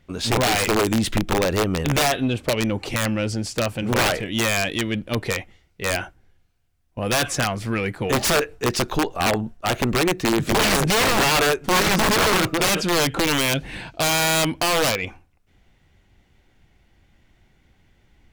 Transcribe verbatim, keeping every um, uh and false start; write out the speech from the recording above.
the same right. the way these people let him in. That and there's probably no cameras and stuff involved. Right. Yeah, it would. Okay. Yeah. Well, that sounds really cool. It's a it's a cool. I'll I can bring it to you if you want to about it. That's really cool, man. Um. Alrighty.